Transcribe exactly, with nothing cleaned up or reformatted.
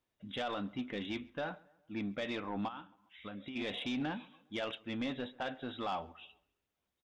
Ja l'antic Egipte, l'Imperi Romà, l'antiga Xina i els primers estats eslaus.